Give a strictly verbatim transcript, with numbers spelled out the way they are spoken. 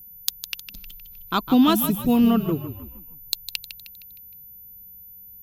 Akoma si pon no do.